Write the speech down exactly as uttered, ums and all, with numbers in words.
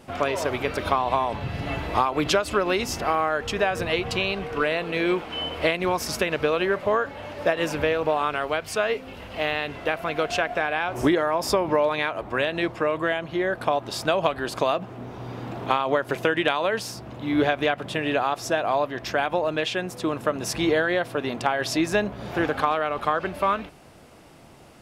Place that we get to call home. Uh, we just released our two thousand eighteen brand new annual sustainability report that is available on our website, and definitely go check that out. We are also rolling out a brand new program here called the Snow Huggers Club, uh, where for thirty dollars you have the opportunity to offset all of your travel emissions to and from the ski area for the entire season through the Colorado Carbon Fund.